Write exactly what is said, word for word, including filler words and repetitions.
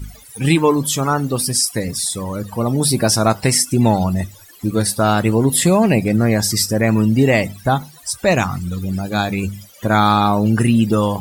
rivoluzionando se stesso. Ecco, la musica sarà testimone di questa rivoluzione che noi assisteremo in diretta, sperando che magari tra un grido